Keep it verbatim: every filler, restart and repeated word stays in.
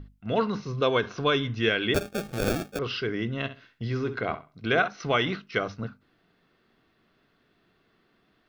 Можно создавать свои диалекты для расширения языка, для своих частных